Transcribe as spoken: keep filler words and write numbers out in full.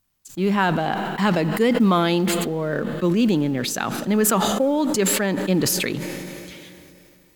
You have a have a good mind for believing in yourself. And it was a whole different industry.